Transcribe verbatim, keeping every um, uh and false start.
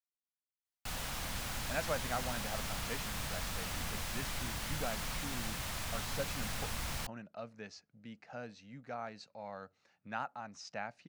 And that's why I think I wanted to have a conversation with you guys today, because this truly, you guys truly are such an important component of this, because you guys are not on staff